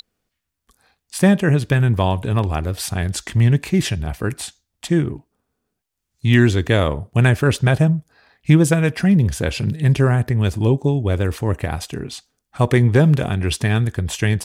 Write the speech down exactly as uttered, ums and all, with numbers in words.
Santer has been involved in a lot of science communication efforts, too. Years ago, when I first met him, he was at a training session interacting with local weather forecasters, helping them to understand the constraints